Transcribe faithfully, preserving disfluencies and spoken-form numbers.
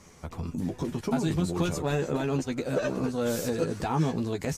kommen. Also ich muss kurz, weil, weil unsere, äh, unsere äh, Dame, unsere Gästin